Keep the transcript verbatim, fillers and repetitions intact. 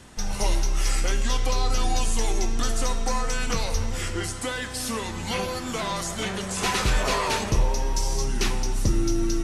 And you thought it was over, bitch, I brought it up. It's day trip, Lord, nah, nigga, turn it up.